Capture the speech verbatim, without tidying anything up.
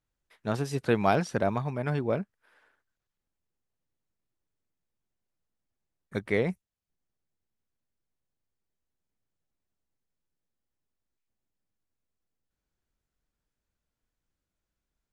No sé si estoy mal, será más o menos igual. Ok.